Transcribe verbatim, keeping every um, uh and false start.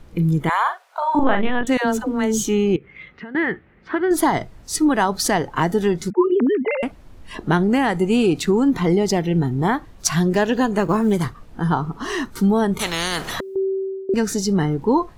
입니다. 어, 안녕하세요, 성만 씨. 저는 서른 살, 스물아홉 살 아들을 두고 있는데 막내 아들이 좋은 반려자를 만나 장가를 간다고 합니다. 부모한테는 신경 쓰지 말고